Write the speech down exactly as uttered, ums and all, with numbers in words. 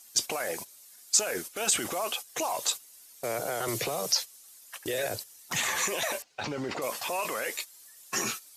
is playing. So, first we've got Plot. Uh, um, Plot? Yeah. And then we've got Hardwick.